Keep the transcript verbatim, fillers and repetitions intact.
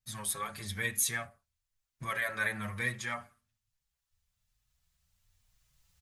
sono stato anche in Svezia, vorrei andare in Norvegia.